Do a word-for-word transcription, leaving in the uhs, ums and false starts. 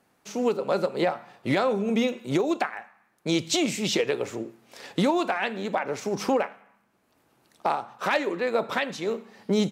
书怎么怎么样？袁宏兵有胆，你继续写这个书；有胆，你把这书出来。啊，还有这个潘晴，你